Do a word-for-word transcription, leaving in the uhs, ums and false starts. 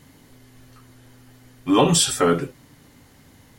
Lunsford